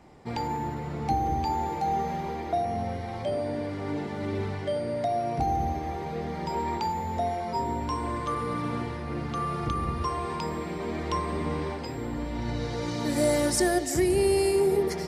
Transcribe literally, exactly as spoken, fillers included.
There's a dream